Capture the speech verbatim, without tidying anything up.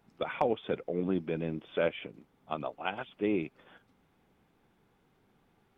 the House had only been in session on the last day